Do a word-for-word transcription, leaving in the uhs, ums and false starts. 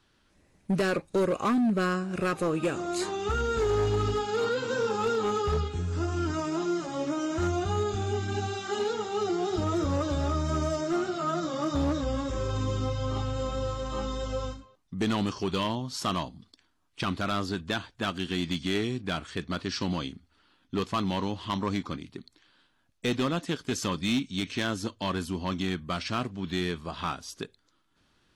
در قرآن و روایات. به نام خدا. سلام. کمتر از ده دقیقه دیگه در خدمت شماییم. لطفاً ما رو همراهی کنید. عدالت اقتصادی یکی از آرزوهای بشر بوده و هست.